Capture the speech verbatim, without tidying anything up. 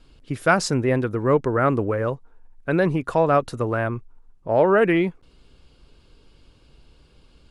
He fastened the end of the rope around the whale, and then he called out to the lamb, "All ready."